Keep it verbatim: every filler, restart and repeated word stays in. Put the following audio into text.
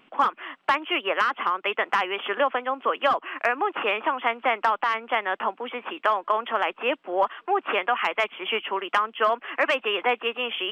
况，班距也拉长，得等大约十六分钟左右。而目前象山站到大安站呢，同步是启动公车来接驳，目前都还在持续处理当中。而北捷也在接近十一